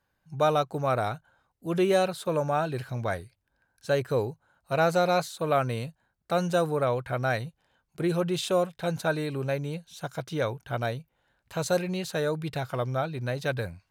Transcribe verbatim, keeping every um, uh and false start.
बालाकुमारआ उदैयार सल'मा लिरखांबाय, जायखौ राजाराज च'लानि तान्जावुरआव थानाय बृहदीश्वर थानसालि लुनायनि साखाथियाव थानाय थासारिनि सायाव बिथा खालामना लिरनाय जादों।